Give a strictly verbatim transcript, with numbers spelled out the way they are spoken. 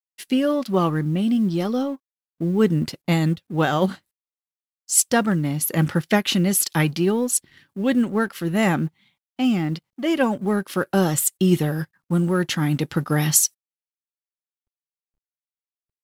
Field while remaining yellow wouldn't end well. Stubbornness and perfectionist ideals wouldn't work for them, and they don't work for us either when we're trying to progress.